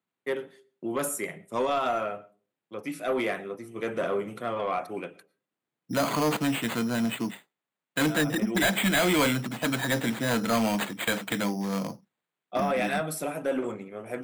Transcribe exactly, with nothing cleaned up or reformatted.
فاكر وبس يعني. فهو لطيف قوي يعني، لطيف بجد قوي، ممكن ابقى ابعته لك. لا خلاص ماشي، صدقني اشوف. طب انت انت حلو. الاكشن قوي ولا انت بتحب الحاجات اللي فيها دراما واستكشاف كده و اه يعني انا بصراحه ده لوني، ما بحبش